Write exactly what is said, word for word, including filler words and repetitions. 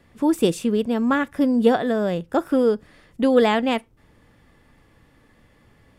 ผู้เสียชีวิตเนี่ยมากขึ้นเยอะเลยก็คือดูแล้วเนี่ย